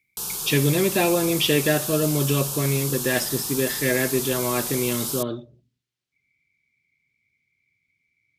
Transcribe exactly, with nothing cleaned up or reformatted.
چگونه می‌توانیم شرکت‌ها را مجاب کنیم به دسترسی به خرد جماعت میانسال؟